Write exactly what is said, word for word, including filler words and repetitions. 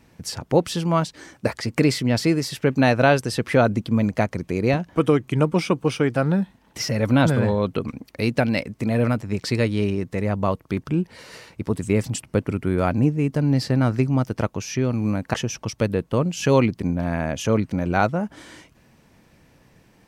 τις απόψεις μας. Εντάξει, η κρίση μιας είδησης πρέπει να εδράζεται σε πιο αντικειμενικά κριτήρια. Το κοινό πόσο, πόσο ήτανε? Της έρευνας, ναι, το, το, ήταν, την έρευνα τη διεξήγαγε η εταιρεία About People υπό τη διεύθυνση του Πέτρου του Ιωαννίδη. Ήταν σε ένα δείγμα τετρακόσιων είκοσι πέντε ετών σε όλη την, σε όλη την Ελλάδα.